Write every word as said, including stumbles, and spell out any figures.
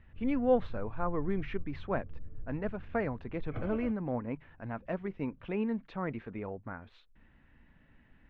He knew also how a room should be swept, and never failed to get up early in the morning and have everything clean and tidy for the old mouse.